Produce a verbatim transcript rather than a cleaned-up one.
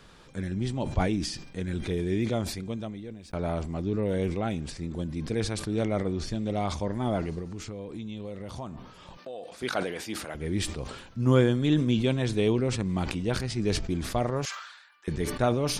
en el mismo país en el que dedican cincuenta millones a las Maduro Airlines, cincuenta y tres a estudiar la reducción de la jornada que propuso Íñigo Errejón, o, fíjate qué cifra que he visto, nueve mil millones de euros en maquillajes y despilfarros detectados